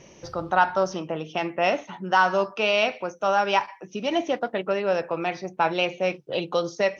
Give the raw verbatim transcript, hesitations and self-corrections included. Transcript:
los contratos inteligentes, dado que pues todavía, si bien es cierto que el Código de Comercio establece el concepto